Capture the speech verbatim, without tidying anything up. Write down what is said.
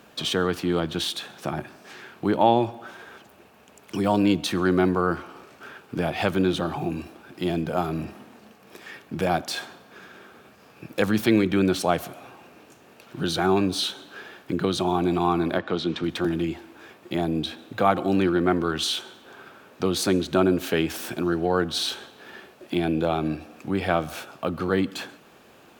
to share with you. I just thought we all we all need to remember that heaven is our home, and um, that everything we do in this life resounds and goes on and on and echoes into eternity. And God only remembers those things done in faith and rewards. And um, we have a great